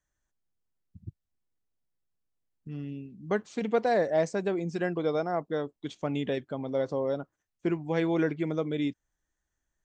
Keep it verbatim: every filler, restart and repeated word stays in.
हम्म but फिर पता है ऐसा जब इंसिडेंट हो जाता है ना आपका कुछ फनी टाइप का मतलब ऐसा हो गया ना, फिर भाई वो लड़की मतलब मेरी